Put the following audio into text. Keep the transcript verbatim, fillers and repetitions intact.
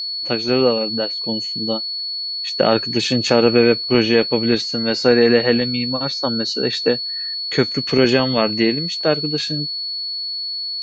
avantajları da var ders konusunda. İşte arkadaşın çağırıp eve proje yapabilirsin vesaire. Hele hele mimarsan mesela işte köprü projem var diyelim. İşte arkadaşın